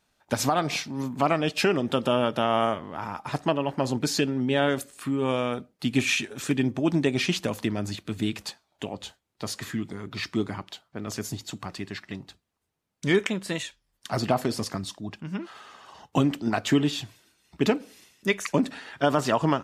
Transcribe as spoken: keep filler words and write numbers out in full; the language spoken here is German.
das war dann war dann echt schön und da da, da hat man dann noch mal so ein bisschen mehr für die für den Boden der Geschichte, auf dem man sich bewegt, dort das Gefühl Gespür gehabt, wenn das jetzt nicht zu pathetisch klingt. Nö, klingt's nicht. Also dafür ist das ganz gut. Mhm. Und natürlich, bitte? Nix. Und äh, was ich auch immer